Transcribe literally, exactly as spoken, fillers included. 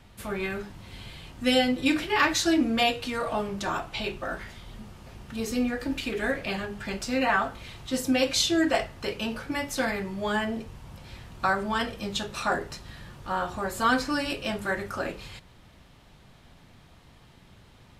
for you, then you can actually make your own dot paper using your computer and print it out. Just make sure that the increments are in one are one inch apart, uh, horizontally and vertically.